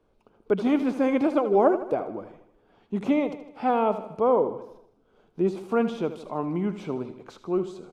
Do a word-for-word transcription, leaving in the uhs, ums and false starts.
But James is saying it doesn't work that way. You can't have both. These friendships are mutually exclusive.